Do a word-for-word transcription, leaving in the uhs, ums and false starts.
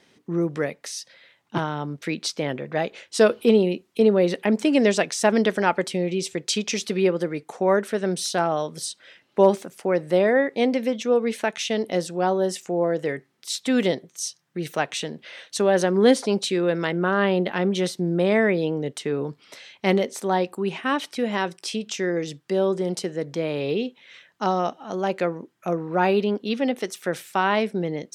rubrics um, for each standard, right? So any, anyways, I'm thinking there's like seven different opportunities for teachers to be able to record for themselves, both for their individual reflection as well as for their students' reflection. So as I'm listening to you in my mind, I'm just marrying the two. And it's like we have to have teachers build into the day uh, like a, a writing, even if it's for five minutes,